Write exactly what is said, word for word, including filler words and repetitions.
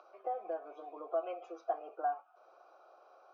de desenvolupament sostenible.